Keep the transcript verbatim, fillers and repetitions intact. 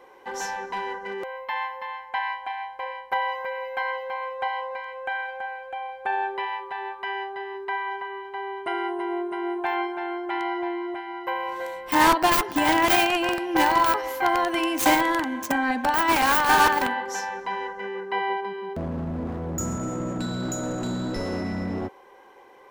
How about getting off of these antibiotics?